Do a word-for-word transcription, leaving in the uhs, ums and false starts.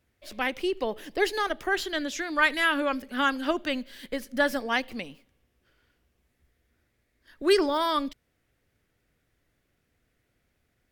by people. There's not a person in this room right now who I'm, who I'm hoping is, doesn't like me. We long